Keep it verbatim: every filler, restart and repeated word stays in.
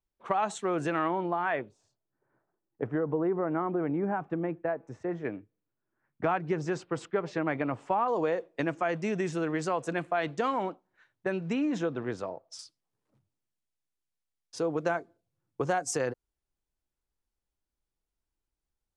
crossroads in our own lives. If you're a believer or a non-believer, and you have to make that decision. God gives this prescription. Am I going to follow it? And if I do, these are the results. And if I don't, then these are the results. So with that, with that said,